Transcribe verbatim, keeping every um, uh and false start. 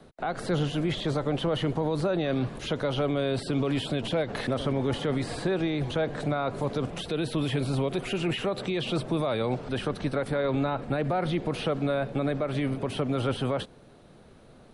Akcja rzeczywiście zakończyła się powodzeniem. Przekażemy symboliczny czek naszemu gościowi z Syrii. Czek na kwotę czterysta tysięcy złotych, przy czym środki jeszcze spływają. Te środki trafiają na najbardziej potrzebne, na najbardziej potrzebne rzeczy właśnie.